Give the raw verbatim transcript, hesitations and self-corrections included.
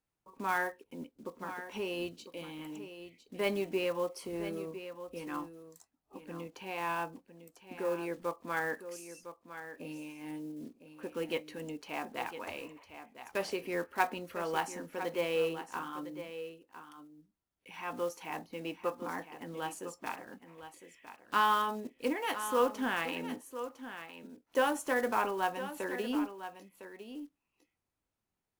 bookmark and bookmark a page, bookmark and page, then you'd be able to, then you'd be able to, you know, open a new tab, open new tab, go to your bookmarks, go to your bookmarks, and, and quickly get to a new tab that way. New tab that Especially way. if you're prepping for Especially a lesson for the day, for, um, for the day um, have those tabs maybe bookmarked, tabs, and, maybe less bookmarked better. and less is better. Um, internet um, slow time. Internet slow time does start about eleven thirty. Does start about eleven thirty.